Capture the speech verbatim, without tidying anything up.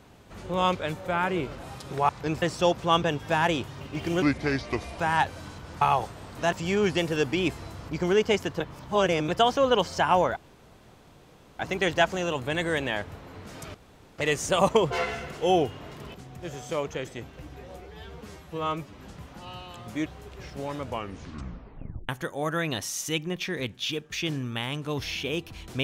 Plump and fatty. Wow, it's so plump and fatty. You can really taste the fat. Wow, that's fused into the beef. You can really taste the tomato. It's also a little sour. I think there's definitely a little vinegar in there. It is so, oh, this is so tasty. Plump, beautiful shawarma buns. After ordering a signature Egyptian mango shake,